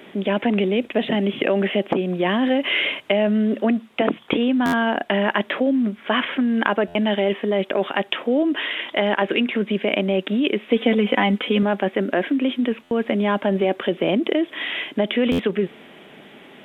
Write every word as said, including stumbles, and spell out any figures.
in Japan gelebt, wahrscheinlich ungefähr zehn Jahre. Ähm, und das Thema äh, Atomwaffen, aber generell vielleicht auch Atom, äh, also inklusive Energie, ist sicherlich ein Thema, was im öffentlichen Diskurs in Japan sehr präsent ist. Natürlich sowieso